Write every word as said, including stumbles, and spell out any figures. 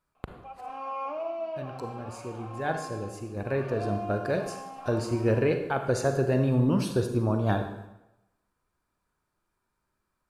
En comercialitzar-se les cigarretes en paquets, el cigarrer ha passat a tenir un ús testimonial.